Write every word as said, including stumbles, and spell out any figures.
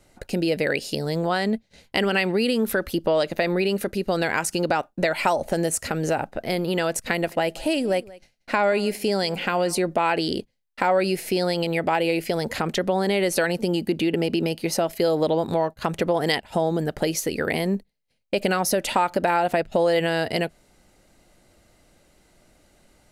can be a very healing one. And when I'm reading for people, like if I'm reading for people and they're asking about their health and this comes up and, you know, it's kind of like, hey, like, how are you feeling? How is your body? How are you feeling in your body? Are you feeling comfortable in it? Is there anything you could do to maybe make yourself feel a little bit more comfortable and at home in the place that you're in? It can also talk about, if I pull it in a, in a